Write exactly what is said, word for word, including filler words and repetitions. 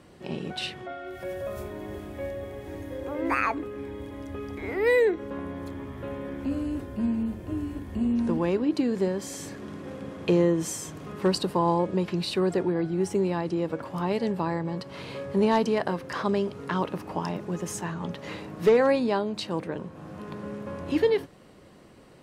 age. The way we do this is, first of all, making sure that we are using the idea of a quiet environment and the idea of coming out of quiet with a sound. Very young children, even if